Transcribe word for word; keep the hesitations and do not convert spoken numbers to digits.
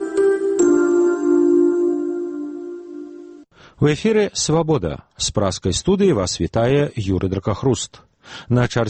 В эфире «Свабода». З праскай студыі вас вітае Юры Дракахруст. На чарце